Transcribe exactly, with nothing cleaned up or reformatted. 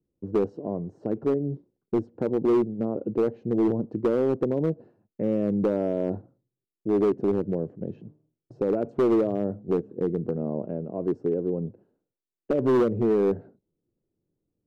this on cycling is probably not a direction that we want to go at the moment, and uh, we'll wait till we have more information. So that's where we are with Egan Bernal, and obviously everyone, everyone here